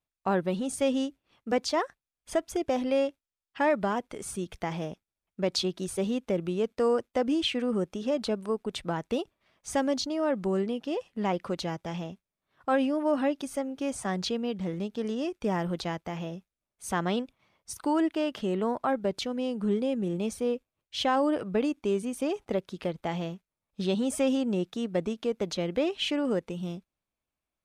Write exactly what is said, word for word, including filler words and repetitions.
اور وہیں سے ہی بچہ سب سے پہلے ہر بات سیکھتا ہے۔ بچے کی صحیح تربیت تو تبھی شروع ہوتی ہے جب وہ کچھ باتیں سمجھنے اور بولنے کے لائق ہو جاتا ہے، اور یوں وہ ہر قسم کے سانچے میں ڈھلنے کے لیے تیار ہو جاتا ہے۔ سامعین، اسکول کے کھیلوں اور بچوں میں گھلنے ملنے سے شعور بڑی تیزی سے ترقی کرتا ہے۔ یہیں سے ہی نیکی بدی کے تجربے شروع ہوتے ہیں۔